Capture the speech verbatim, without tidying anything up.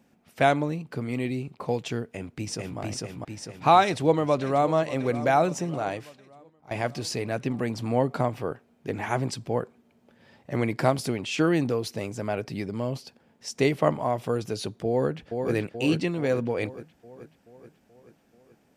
family, community, culture, and peace of mind. Peace of mind. Hi, it's Wilmer Valderrama, and when balancing life, I have to say nothing brings more comfort than having support. And when it comes to ensuring those things that matter to you the most, State Farm offers the support with an agent available in